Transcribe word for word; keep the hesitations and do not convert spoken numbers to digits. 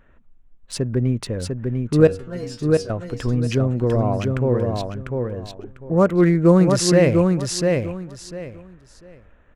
said Benito, said Benito, who had placed himself between Joam Garral and Torres. And Torres. What were you going to say? Going to say?